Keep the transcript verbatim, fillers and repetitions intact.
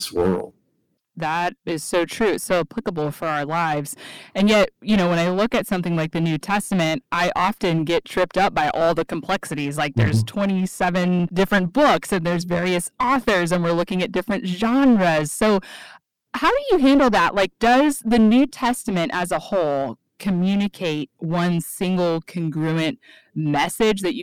world. That is so true. It's so applicable for our lives. And yet, you know, when I look at something like the New Testament, I often get tripped up by all the complexities. Like there's twenty-seven different books and there's various authors and we're looking at different genres. So how do you handle that? Like, does the New Testament as a whole communicate one single congruent message that you